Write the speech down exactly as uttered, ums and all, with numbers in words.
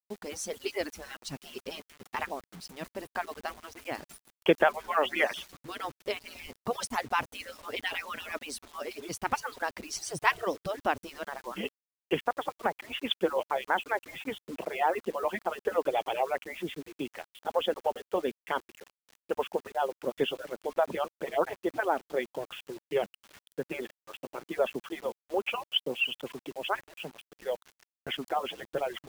que es el líder de Ciudadanos aquí en Aragón. Señor Pérez Calvo, ¿qué tal? Buenos días. ¿Qué tal? Muy buenos días. Bueno, eh, ¿cómo está el partido en Aragón ahora mismo? Eh, ¿Está pasando una crisis? ¿Está roto el partido en Aragón? Eh, está pasando una crisis, pero además una crisis real etimológicamente lo que la palabra crisis significa. Estamos en un momento de cambio. Hemos culminado un proceso de refundación, pero ahora empieza la reconstrucción. Es decir, nuestro partido ha sufrido mucho estos, estos últimos años, hemos tenido resultados electorales muy